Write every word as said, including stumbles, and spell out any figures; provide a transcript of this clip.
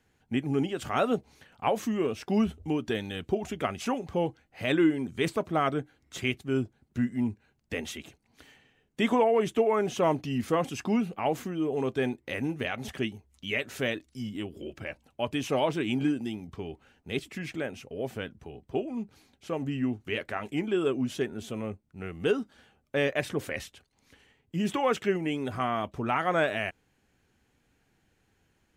nitten niogtredive affyrer skud mod den polske garnison på halvøen Vesterplatte, tæt ved byen Danzig. Det er gået over historien som de første skud affyret under den anden verdenskrig, i hvert fald i Europa. Og det er så også indledningen på Nazi-Tysklands overfald på Polen, som vi jo hver gang indleder udsendelserne med at slå fast. I historieskrivningen har polakkerne af